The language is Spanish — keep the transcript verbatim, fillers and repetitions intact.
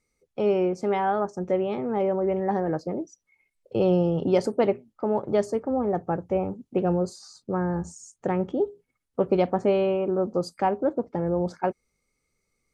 Eh, se me ha dado bastante bien, me ha ido muy bien en las evaluaciones. Eh, y ya superé como, ya estoy como en la parte, digamos, más tranqui, porque ya pasé los dos cálculos, porque también vemos cálculos.